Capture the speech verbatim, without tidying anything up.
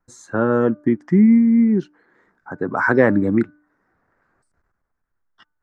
أسهل بكتير، هتبقى حاجة يعني جميلة.